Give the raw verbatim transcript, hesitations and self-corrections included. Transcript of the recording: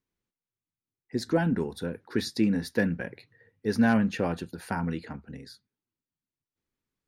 His granddaughter Christina Stenbeck is now in charge of the family companies.